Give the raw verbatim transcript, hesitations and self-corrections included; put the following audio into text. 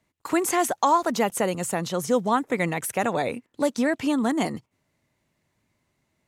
Quince has all the jet-setting essentials you'll want for your next getaway, like European linen,